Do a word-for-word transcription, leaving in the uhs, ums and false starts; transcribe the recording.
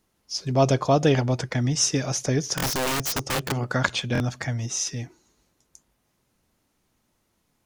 Судьба доклада и работа Комиссии остаются, разумеется, только в руках членов Комиссии.